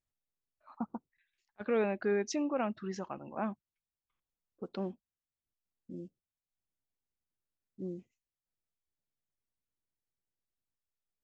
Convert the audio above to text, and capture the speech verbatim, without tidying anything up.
아, 그러면 그 친구랑 둘이서 가는 거야? 보통? 응, 응.